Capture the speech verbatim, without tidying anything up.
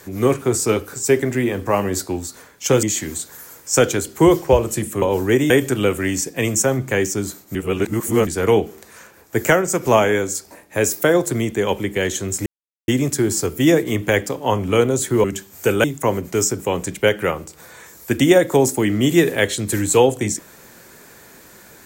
North Coast secondary and primary schools shows issues such as poor quality food, already late deliveries, and in some cases, no deliveries at all. The current suppliers has failed to meet their obligations, leading to a severe impact on learners who are delayed from a disadvantaged background. The D A calls for immediate action to resolve these